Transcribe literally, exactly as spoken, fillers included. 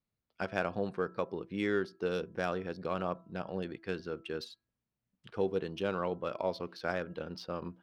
I've had a home for a couple of years. The value has gone up not only because of just COVID in general, but also because I have done some